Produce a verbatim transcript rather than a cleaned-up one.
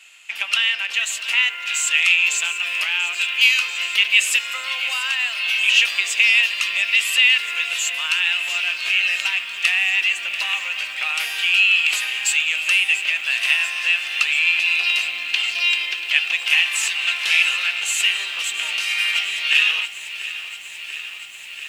Man, I just had to say, son, I'm proud of you. Can you sit for a while? He shook his head and he said with a smile, what I really like, Dad, is to borrow the car keys. See you later, can I have them, please? And the cats in the cradle and the silver spoon. Little